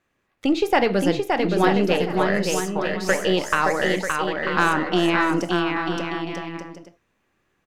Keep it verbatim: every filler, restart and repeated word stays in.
I think she said it was a she said it was one day one day course for eight hours, um, and and and.